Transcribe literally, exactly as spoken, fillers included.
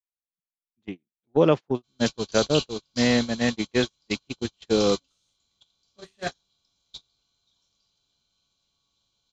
जी, वो वाला फ़ोन मैं सोच रहा था, तो उसमें मैंने डिटेल्स देखी कुछ। अ,